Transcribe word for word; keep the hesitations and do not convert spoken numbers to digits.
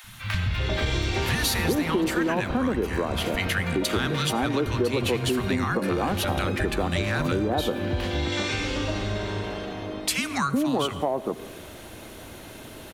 This is The Alternative, the alternative broadcast, broadcast, featuring timeless, timeless biblical, biblical teachings, teachings from the archives, from the archives of Doctor Tony Evans. Evans. Teamwork, Teamwork falls apart.